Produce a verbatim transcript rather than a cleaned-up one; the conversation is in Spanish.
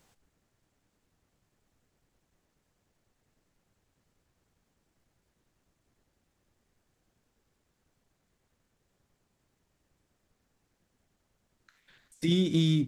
Sí, y